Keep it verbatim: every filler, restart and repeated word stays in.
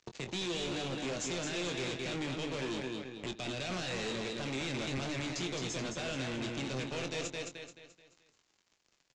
objetivo, una motivación, algo que cambie un poco el, el panorama de lo que están viviendo. Hay más de mil chicos que se anotaron en distintos deportes.